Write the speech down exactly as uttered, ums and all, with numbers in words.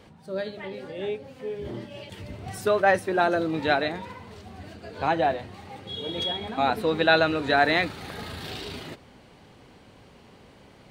So guys मेरी एक so guys फिलहाल हम लोग जा रहे हैं, कहाँ जा रहे हैं वो लेके आएंगे ना। हाँ सो फिलहाल हम लोग जा रहे हैं